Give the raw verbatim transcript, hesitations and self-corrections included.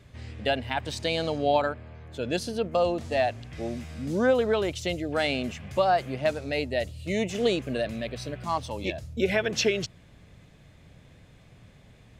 It doesn't have to stay in the water. So this is a boat that will really, really extend your range, but you haven't made that huge leap into that Mega Center console yet. You, you haven't changed